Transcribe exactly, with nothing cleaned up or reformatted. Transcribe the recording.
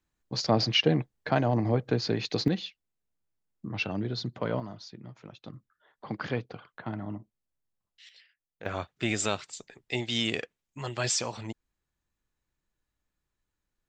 was draußen stehen. Keine Ahnung, heute sehe ich das nicht. Mal schauen, wie das in 'n paar Jahren aussieht, ne? Vielleicht dann konkreter, keine Ahnung. Ja, wie gesagt, irgendwie, man weiß ja auch nie,